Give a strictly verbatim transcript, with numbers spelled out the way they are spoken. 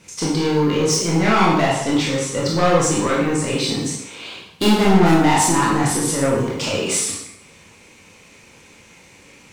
to do is in their own best interest as well as the organization's, even when that's not necessarily the case.